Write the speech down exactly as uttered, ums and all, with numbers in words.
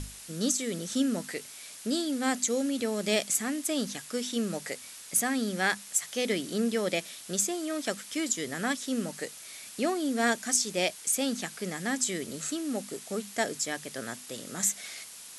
にじゅうにひんもく、にいは調味料でさんぜんひゃくひんもく、さんいは酒類飲料でにせんよんひゃくきゅうじゅうななひんもく、よんいは菓子でせんひゃくななじゅうにひんもく、こういった内訳となっています。